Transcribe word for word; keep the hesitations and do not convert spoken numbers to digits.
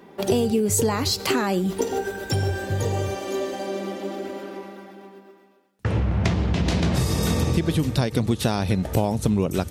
เอ ยู สแลช ไทยที่ประชุมไทยกัมพูชาเห็นพ้องสำรวจหลัก